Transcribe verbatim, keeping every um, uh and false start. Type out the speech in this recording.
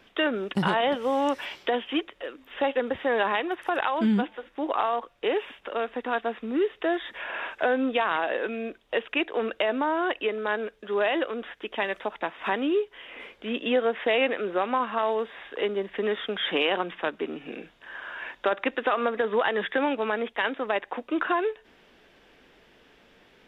Stimmt, also das sieht vielleicht ein bisschen geheimnisvoll aus, mhm. was das Buch auch ist, oder vielleicht auch etwas mystisch. Ähm, ja, ähm, es geht um Emma, ihren Mann Joel und die kleine Tochter Fanny, die ihre Ferien im Sommerhaus in den finnischen Schären verbinden. Dort gibt es auch immer wieder so eine Stimmung, wo man nicht ganz so weit gucken kann.